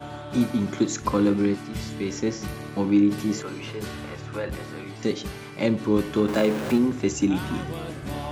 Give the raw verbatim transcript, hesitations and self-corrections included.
It includes collaborative spaces, mobility solutions, as well as a research and prototyping facility.